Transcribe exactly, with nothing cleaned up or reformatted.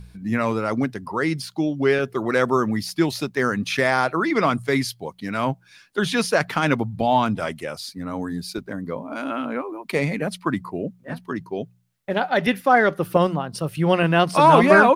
you know, that I went to grade school with or whatever, and we still sit there and chat, or even on Facebook, you know, there's just that kind of a bond, I guess, you know, where you sit there and go, oh, okay, hey, that's pretty cool. Yeah. That's pretty cool. And I, I did fire up the phone line. So if you want to announce the oh, number, yeah,